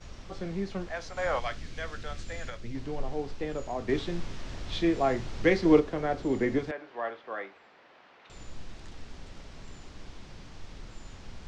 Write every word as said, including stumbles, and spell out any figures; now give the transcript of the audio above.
And he's from S N L, like he's never done stand-up, and he's doing a whole stand-up audition shit. Like basically what it come down to is they just had this writer strike.